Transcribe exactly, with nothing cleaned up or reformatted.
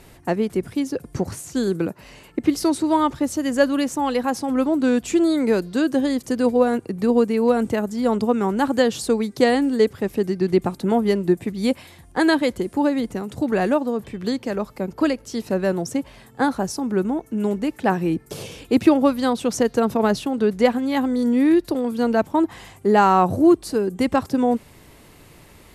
avaient été prises pour cible. Et puis ils sont souvent appréciés des adolescents, les rassemblements de tuning, de drift et de, ro- de rodéo interdits en Drôme et en Ardèche ce week-end. Les préfets des deux départements viennent de publier un arrêté pour éviter un trouble à l'ordre public alors qu'un collectif avait annoncé un rassemblement non déclaré. Et puis on revient sur cette information de dernière minute. On vient d'apprendre la route départementale